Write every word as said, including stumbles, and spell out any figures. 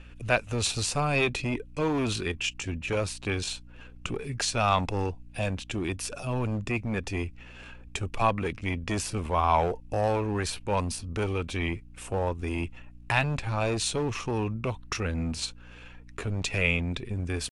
that the society owes it to justice, to example, and to its own dignity to publicly disavow all responsibility for the anti-social doctrines contained in this